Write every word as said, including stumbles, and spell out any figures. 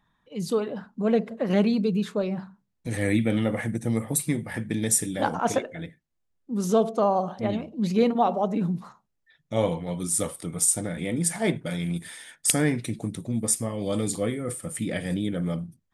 الذوق بقول لك غريبه دي شويه. غريبة ان انا بحب تامر حسني وبحب الناس اللي انا لا قلت لك اصل عليها. بالظبط اه، يعني مش جايين مع بعضيهم. اه ما بالظبط، بس انا يعني ساعات بقى يعني، بس انا يمكن كنت اكون بسمعه وانا صغير، ففي اغاني لما